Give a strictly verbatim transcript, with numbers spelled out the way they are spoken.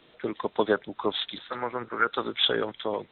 tylko powiat łukowski. Samorząd powiatowy przejął to